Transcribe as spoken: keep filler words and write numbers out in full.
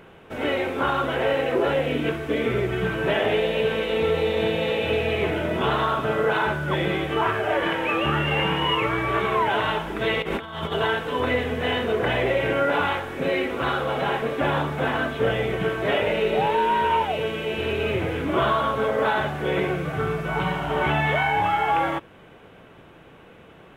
Hey, mama, any way you feel. Hey, mama, rock me. Rock me, mama, like the wind and the rain. Rock me, mama, like a southbound train. Hey, mama, rock me.